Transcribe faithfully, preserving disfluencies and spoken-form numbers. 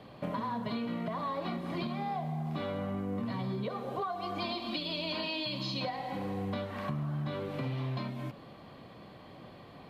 Облетает свет на любовь девичья.